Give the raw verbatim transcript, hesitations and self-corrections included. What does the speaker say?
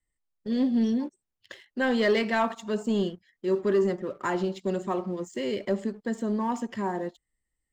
Uhum. Não, e é legal que, tipo assim, eu, por exemplo, a gente, quando eu falo com você, eu fico pensando, nossa, cara.